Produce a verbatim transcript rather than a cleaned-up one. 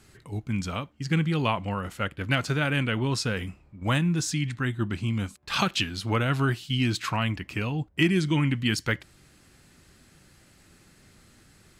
opens up, he's going to be a lot more effective. Now, to that end, I will say, when the Siegebreaker Behemoth touches whatever he is trying to kill, it is going to be a spectacular.